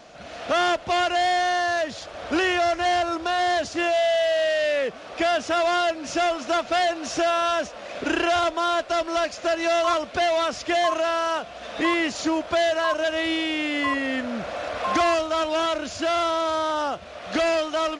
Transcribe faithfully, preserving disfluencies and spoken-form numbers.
Apareix Lionel Messi, que s'avança als defenses, remata amb l'exterior del peu esquerre i supera Herrerín. Gol del Barça, gol del